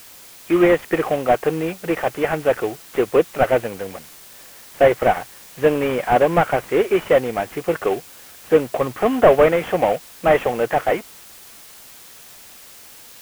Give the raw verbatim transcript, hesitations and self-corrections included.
U S बिरखं गाथोननि रैखाथि हान्जाखौ जोबोद रागा जोंदोंमोन, जायफ्रा जोंनि आरो माखासे एसियानि मानसिफोरखौ जों खनफ्रोम दावबायनाय समाव नायसंनो थाखाय